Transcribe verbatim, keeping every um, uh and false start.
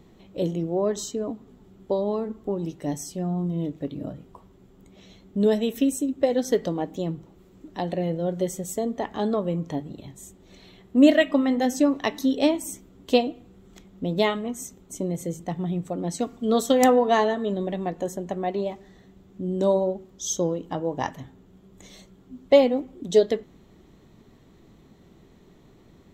el divorcio por publicación en el periódico. No es difícil, pero se toma tiempo, alrededor de sesenta a noventa días. Mi recomendación aquí es que me llames si necesitas más información. No soy abogada, mi nombre es Marta Santamaría, no soy abogada, pero yo te